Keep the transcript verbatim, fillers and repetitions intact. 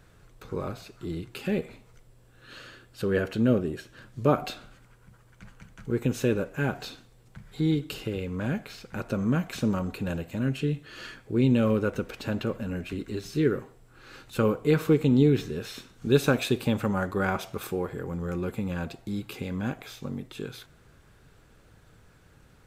plus E K. So we have to know these. But we can say that at E K max, at the maximum kinetic energy, we know that the potential energy is zero. So if we can use this, this actually came from our graphs before here when we were looking at E K max. Let me just